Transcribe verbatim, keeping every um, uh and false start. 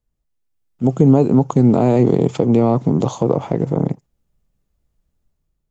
ممكن مد... ممكن ايوه فاهم، ليه معاك مضخات او حاجه، فاهم.